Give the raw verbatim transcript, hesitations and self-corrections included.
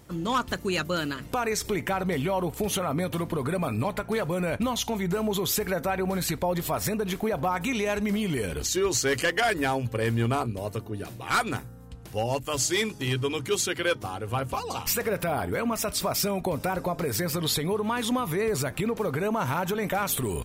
Nota Cuiabana. Para explicar melhor o funcionamento do programa Nota Cuiabana, nós convidamos o secretário municipal de Fazenda de Cuiabá, Guilherme Miller. Se você quer ganhar um prêmio na Nota Cuiabana, bota sentido no que o secretário vai falar. Secretário, é uma satisfação contar com a presença do senhor mais uma vez aqui no programa Rádio Lencastro.